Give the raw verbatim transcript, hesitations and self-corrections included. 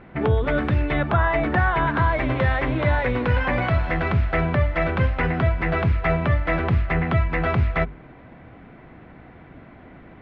Ол өзіңе пайда, ай, ай, ай.